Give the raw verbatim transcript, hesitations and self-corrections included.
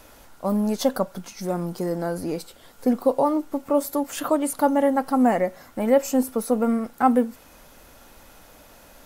On nie czeka pod drzwiami, kiedy nas zjeść, tylko on po prostu przychodzi z kamery na kamerę. Najlepszym sposobem, aby